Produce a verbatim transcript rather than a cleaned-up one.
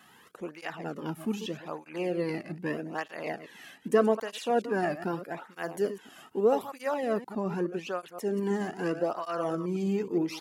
كردي أحمد غفور جهولير بمرة دمت شاد بكاك أحمد وخيايا كو هالبجارتن بآرامي وش